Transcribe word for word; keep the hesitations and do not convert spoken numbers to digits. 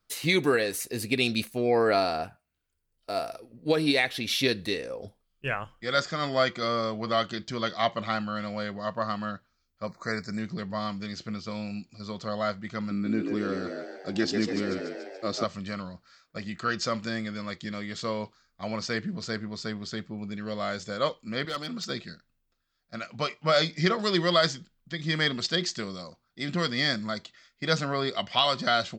hubris is getting before uh, uh, what he actually should do. Yeah. Yeah, that's kind of like, uh, without getting to like Oppenheimer in a way, where Oppenheimer helped create the nuclear bomb, then he spent his own his whole entire life becoming the nuclear, against nuclear uh, stuff in general. Like, you create something, and then, like, you know, you're so, I want to save people, save people, save people, save people, then you realize that, oh, maybe I made a mistake here. And But but he don't really realize, think he made a mistake still, though. Even toward the end, like, he doesn't really apologize for